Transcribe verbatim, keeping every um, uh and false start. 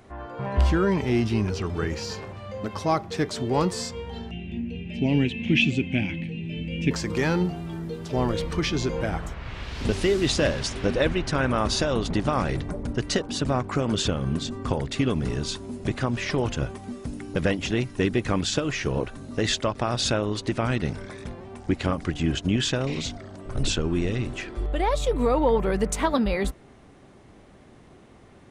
Curing aging is a race. The clock ticks once, telomerase pushes it back. Ticks again, telomerase pushes it back. The theory says that every time our cells divide, the tips of our chromosomes, called telomeres, become shorter. Eventually, they become so short, they stop our cells dividing. We can't produce new cells, and so we age. But as you grow older, the telomeres